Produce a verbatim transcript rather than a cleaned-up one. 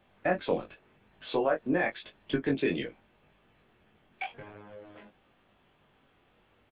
Excellent. Select Next to continue.